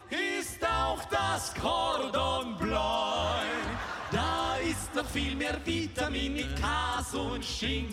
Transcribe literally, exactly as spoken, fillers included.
Ist auch das Cordon Bleu. Da ist noch viel mehr Vitamin mit Käse und Schinken.